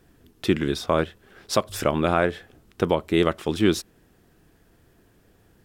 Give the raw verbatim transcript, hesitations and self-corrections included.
tydeligvis har sagt fra om det her tilbake i hvert fall tjue